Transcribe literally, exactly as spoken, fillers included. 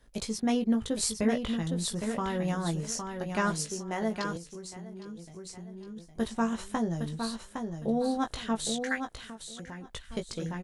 It is made not of spirit tones with fiery eyes, a ghastly melody, but of our fellows, all that have strength without pity.